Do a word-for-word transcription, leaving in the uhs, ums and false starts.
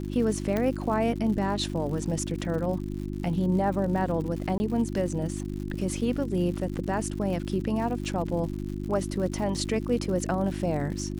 He was very quiet and bashful, was Mister Turtle, and he never meddled with anyone's business because he believed that the best way of keeping out of trouble was to attend strictly to his own affairs.